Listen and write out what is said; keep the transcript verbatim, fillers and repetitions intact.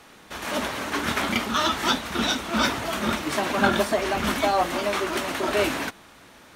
Isang panagbasa ilang taon, ilang bigyan ng tubig.